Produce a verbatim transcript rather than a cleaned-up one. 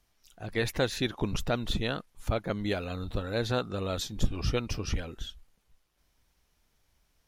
Aquesta circumstància fa canviar la naturalesa de les institucions socials.